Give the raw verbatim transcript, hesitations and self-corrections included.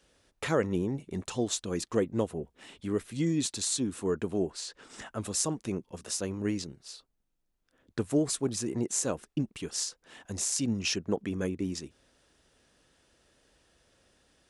Karenin, in Tolstoy's great novel, he refused to sue for a divorce, and for something of the same reasons. Divorce was in itself impious, and sin should not be made easy.